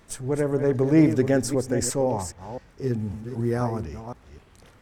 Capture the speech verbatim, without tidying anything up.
whatever they believed against what they saw in reality.